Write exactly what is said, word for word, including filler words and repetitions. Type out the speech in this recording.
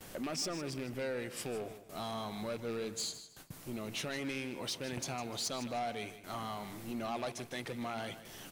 My summer has been very full, um, whether it's, you know, training or spending time with somebody. Um, you know, I like to think of my